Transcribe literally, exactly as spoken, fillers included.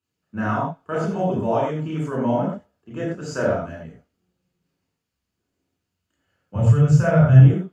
Now, press and hold the volume key for a moment to get to the setup menu. Once we're in the setup menu,